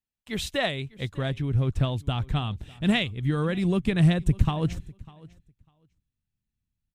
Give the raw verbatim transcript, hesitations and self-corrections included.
your stay at graduate hotels dot com. And hey, if you're already looking ahead to college